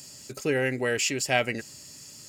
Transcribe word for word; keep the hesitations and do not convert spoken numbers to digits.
the clearing where she was having